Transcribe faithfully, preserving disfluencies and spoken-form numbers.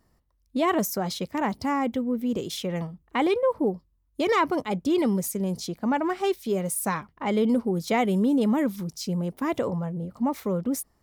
ya rasu a shekara ta dubu biyu da ashirin. Ali Nuhu yana bin addinin Musulunci kamar mahaifiyarsa. Ali Nuhu jarumi ne, marubuci, mai bada umarni kuma furodusa.